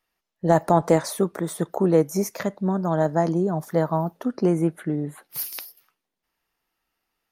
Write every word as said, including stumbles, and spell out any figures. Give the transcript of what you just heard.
La panthère souple se coulait discrètement dans la vallée en flairant toutes les effluves.